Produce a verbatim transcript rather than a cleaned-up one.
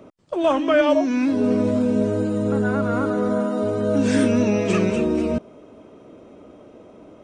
اللهم يا رب.